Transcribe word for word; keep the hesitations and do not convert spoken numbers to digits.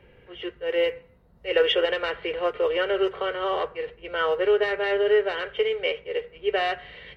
وجود داره، سیلابی شدن مسیرها، طغیان رودخانه‌ها، آب گرفتگی معابر رو در بر داره و همچنین مه گرفتگی و